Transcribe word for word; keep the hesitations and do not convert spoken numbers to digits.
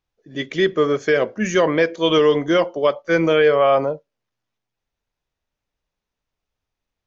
Les clés peuvent faire plusieurs mètres de longueur pour atteindre les vannes.